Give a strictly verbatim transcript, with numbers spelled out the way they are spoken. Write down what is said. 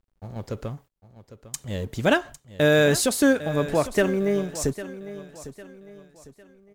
en top un. Et puis voilà. Euh, sur ce, on va pouvoir terminer cette...